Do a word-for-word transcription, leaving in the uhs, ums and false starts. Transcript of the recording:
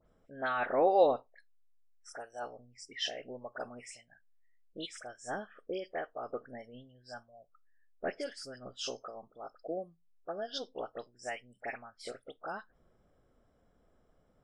«Народ!» — сказал он не спеша и глубокомысленно. И, сказав это, по обыкновению замолк, потер свой нос шелковым платком, положил платок в задний карман сюртука